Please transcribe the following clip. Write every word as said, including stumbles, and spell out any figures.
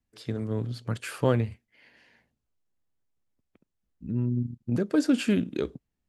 aqui no meu smartphone. Hum, Depois eu te. Eu